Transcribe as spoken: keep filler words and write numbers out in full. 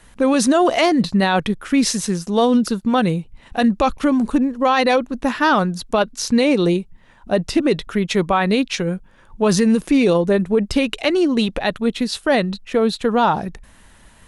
There was no end now to Croesus's loans of money, and Buckram couldn't ride out with the hounds, but Snaily, a timid creature by nature, was in the field and would take any leap at which his friend chose to ride.